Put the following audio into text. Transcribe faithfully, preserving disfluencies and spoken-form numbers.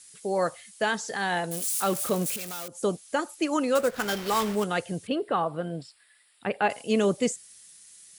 before that um, outcome came out. So that's the only other kind of long one I can think of. And I, I you know, this